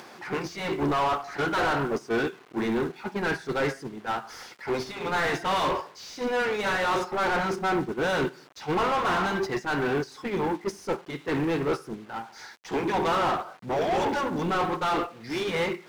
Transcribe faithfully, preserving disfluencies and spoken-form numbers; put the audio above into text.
당시의 문화와 다르다라는 것을 우리는 확인할 수가 있습니다. 당시 문화에서 신을 위하여 살아가는 사람들은 정말로 많은 재산을 소유했었기 때문에 그렇습니다. 종교가 모든 문화보다 위에